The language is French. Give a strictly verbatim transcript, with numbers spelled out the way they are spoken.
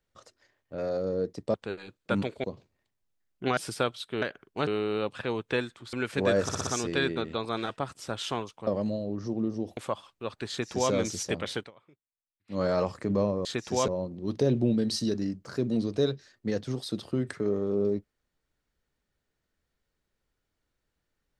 Euh, t'es pas T'as t'as ton compte. quoi. Ouais, c'est ça, parce que ouais, ouais, euh, après hôtel, tout ça, même le fait Ouais, d'être un hôtel et d'être c'est dans un appart, ça change quoi. pas vraiment au jour le jour. Confort. Genre t'es chez C'est toi, ça, même c'est si t'es ça. pas chez toi. Ouais, alors que bah Chez c'est toi. ça. En hôtel, bon, même s'il y a des très bons hôtels, mais il y a toujours ce truc euh,